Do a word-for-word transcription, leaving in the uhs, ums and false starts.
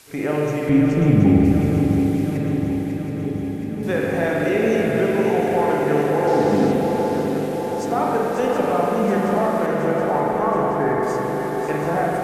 The L G B T movement that have any biblical part of your worldview. Stop and think about who your partners are on politics and perhaps